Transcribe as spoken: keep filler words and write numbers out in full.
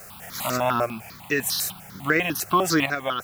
Um, it's rated supposedly to have a